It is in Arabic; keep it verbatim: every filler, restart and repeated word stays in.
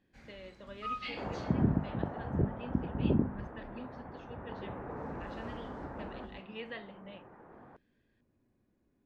تغيري في شيب جسمك مثلا سنتين في البيت، بس تاخديهم ست شهور في الجيم عشان ال- كم- الاجهزه اللي هناك.